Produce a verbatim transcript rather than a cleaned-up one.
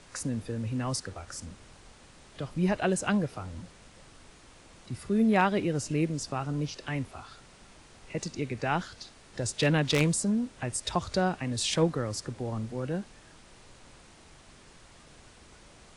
Erwachsenenfilme hinausgewachsen. Doch wie hat alles angefangen? Die frühen Jahre ihres Lebens waren nicht einfach. Hättet ihr gedacht, dass Jenna Jameson als Tochter eines Showgirls geboren wurde?